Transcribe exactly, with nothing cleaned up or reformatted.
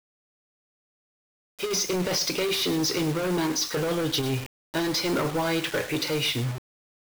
His investigations in Romance philology earned him a wide reputation.